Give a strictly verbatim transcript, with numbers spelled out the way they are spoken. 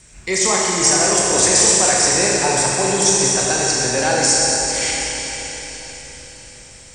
Eso agilizará los procesos para acceder a los apoyos estatales y federales.